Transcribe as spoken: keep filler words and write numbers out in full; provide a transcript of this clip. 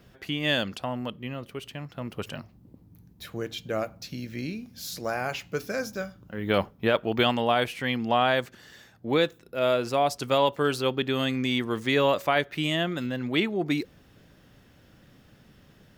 P M. Tell them what, do you know the Twitch channel? Tell them Twitch channel. Twitch.tv slash Bethesda. There you go. Yep, we'll be on the live stream live with uh, ZOS developers. They'll be doing the reveal at five p.m. and then we will be